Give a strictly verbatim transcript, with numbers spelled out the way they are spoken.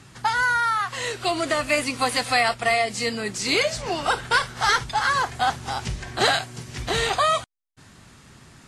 Ah, como da vez em que você foi à praia de nudismo?